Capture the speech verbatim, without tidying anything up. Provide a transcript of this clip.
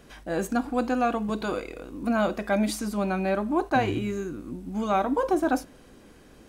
Знаходила роботу, вона така міжсезонна в неї робота, і була робота зараз.